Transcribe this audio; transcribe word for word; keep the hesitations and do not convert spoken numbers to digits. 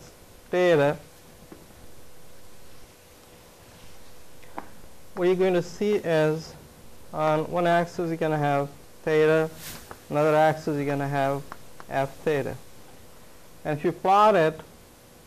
data, what you're going to see is on one axis you're going to have theta, another axis you're going to have f theta. And if you plot it